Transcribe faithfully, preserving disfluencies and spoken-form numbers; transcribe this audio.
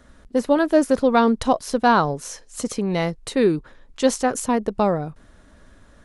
There's one of those little round tots of owls sitting there too, just outside the burrow.